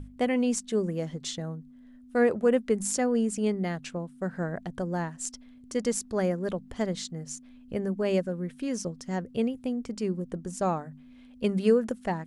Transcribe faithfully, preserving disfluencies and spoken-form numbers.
than her niece Julia had shown, for it would have been so easy and natural for her at the last to display a little pettishness in the way of a refusal to have anything to do with the bazaar, in view of the fact